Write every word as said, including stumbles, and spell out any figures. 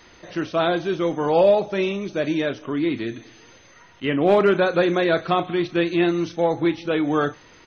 exercises over all things that He has created, in order that they may accomplish the ends for which they were